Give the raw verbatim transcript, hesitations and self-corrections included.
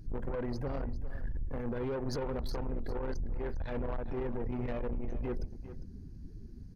with what he's done. And uh, he always opened up so many doors. The gift, I had no idea that he had a gift